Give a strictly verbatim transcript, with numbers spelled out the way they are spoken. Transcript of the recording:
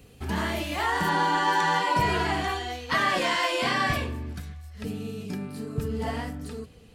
Ai, ai, ai, ai, ai, ai.